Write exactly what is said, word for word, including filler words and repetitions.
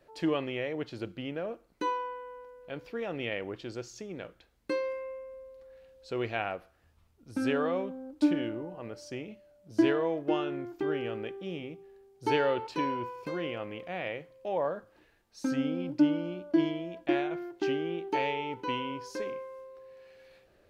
two on the A, which is a B note, and three on the A, which is a C note. So we have zero, two on the C, zero, one, three on the E, zero, two, three on the A, or C, D, E, F, G, A, B, C.